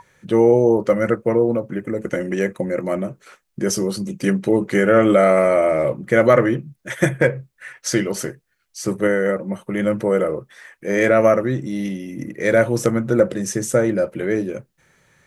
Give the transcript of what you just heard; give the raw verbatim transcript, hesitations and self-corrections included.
Yo también recuerdo una película que también veía con mi hermana de hace bastante tiempo, que era la, que era Barbie. Sí, lo sé. Súper masculino empoderado. Era Barbie y era justamente la princesa y la plebeya.